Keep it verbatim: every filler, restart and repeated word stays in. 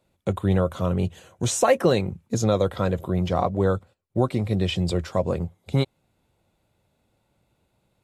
a greener economy. Recycling is another kind of green job where working conditions are troubling. Can you